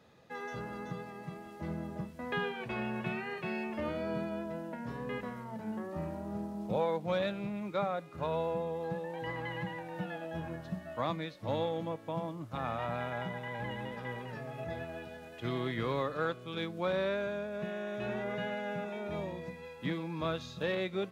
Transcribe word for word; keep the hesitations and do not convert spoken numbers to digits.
For when God calls from his home upon high to your earthly wells, you must say goodbye.